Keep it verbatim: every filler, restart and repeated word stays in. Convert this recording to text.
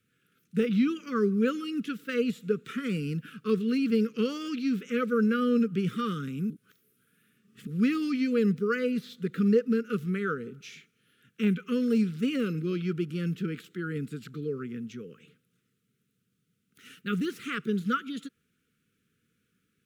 that you are willing to face the pain of leaving all you've ever known behind, will you embrace the commitment of marriage, and only then will you begin to experience its glory and joy. Now, this happens not just